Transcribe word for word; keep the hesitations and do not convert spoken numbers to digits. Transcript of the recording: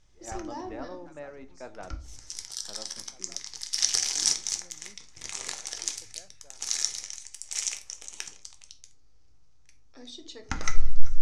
É o nome dela ou Mary de casado? Casado com filho. I should check this.